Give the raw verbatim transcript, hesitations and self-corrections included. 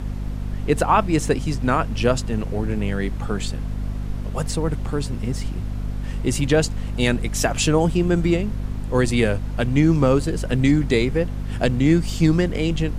It's obvious that he's not just an ordinary person. But what sort of person is he? Is he just an exceptional human being? Or is he a, a new Moses, a new David, a new human agent